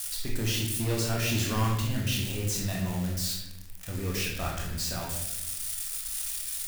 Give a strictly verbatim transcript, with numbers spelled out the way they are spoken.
It's because she feels how she's wronged him. She hates him at moments. Ilyusha thought to himself.